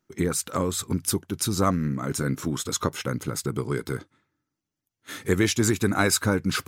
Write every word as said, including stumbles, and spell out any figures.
erst aus und zuckte zusammen, als sein Fuß das Kopfsteinpflaster berührte. Er wischte sich den eiskalten